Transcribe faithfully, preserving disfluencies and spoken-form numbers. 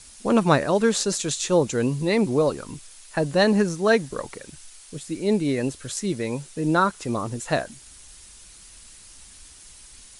One of my elder sister's children, named William, had then his leg broken, which the Indians perceiving, they knocked him on his head.